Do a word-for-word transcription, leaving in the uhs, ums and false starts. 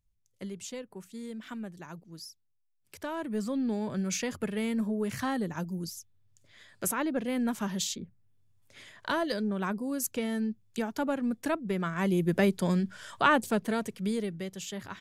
اللي بشاركوا فيه محمد العجوز. كتار بيظنوا إنه الشيخ برين هو خال العجوز، بس علي برين نفى هالشي. قال إنه العجوز كان يعتبر متربي مع علي ببيتهم، وقعد فترات كبيرة ببيت الشيخ أحمد